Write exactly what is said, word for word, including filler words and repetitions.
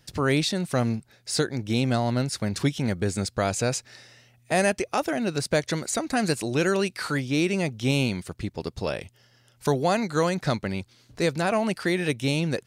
inspiration from certain game elements when tweaking a business process. And at the other end of the spectrum, sometimes it's literally creating a game for people to play. For one growing company, they have not only created a game that